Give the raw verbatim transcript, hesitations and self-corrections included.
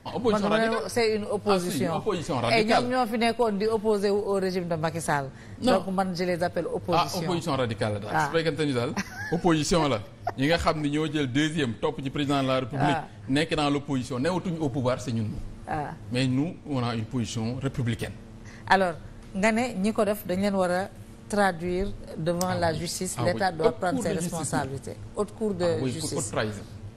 opposition radicale c'est une opposition. Ah, si, opposition radicale. Et ñoom ñoo fi nekkoon di opposé wu au régime de Macky Sall. Non. Donc man je les appelle opposition. Ah opposition radicale la daal. Ah. su fekkente ni daal opposition la ñi nga xam ni ñoo jël deuxième topp ci président de la République. Ah. nekk dans l'opposition newatuñu au pouvoir c'est ñun. Ah. mais nous on a une position républicaine. alors nga ne ñi ko def dañ leen war a traduire devant ah, la justice. Ah, l'État oui. doit prendre ses responsabilités. Haute cour de ah, oui, justice. Haute trahison.